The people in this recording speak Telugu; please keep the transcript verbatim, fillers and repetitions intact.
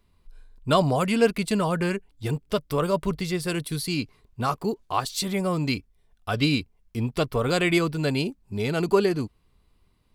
నా మాడ్యులర్ కిచెన్ ఆర్డర్ ఎంత త్వరగా పూర్తి చేసారో చూసి నాకు ఆశ్చర్యంగా ఉంది. అది ఇంత త్వరగా రెడీ అవుతుందని నేను అనుకోలేదు!